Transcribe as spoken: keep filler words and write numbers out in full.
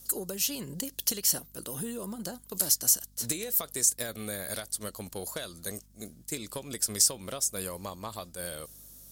aubergine-dipp till exempel då, hur gör man det på bästa sätt? Det är faktiskt en rätt som jag kom på själv. Den tillkom liksom i somras när jag och mamma hade